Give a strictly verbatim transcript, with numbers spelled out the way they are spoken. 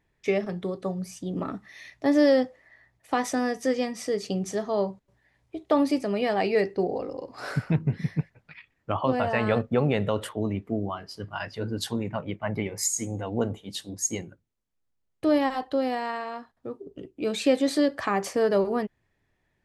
学很多东西嘛。但是发生了这件事情之后，东西怎么越来越多了？然后好像对啊，永永远都处理不完，是吧？就是处理到一半就有新的问题出现了。对啊，对啊，如有些就是卡车的问题。